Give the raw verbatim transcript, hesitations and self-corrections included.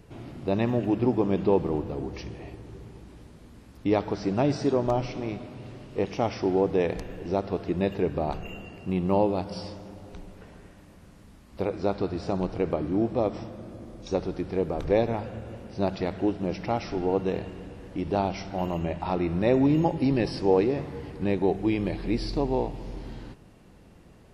da ne mogu drugome dobro da učine. I ako si najsiromašniji, e čašu vode, zato ti ne treba ni novac, zato ti samo treba ljubav, zato ti treba vera. Znači, ako uzmeš čašu vode i daš onome, ali ne u ime svoje, nego u ime Hristovo,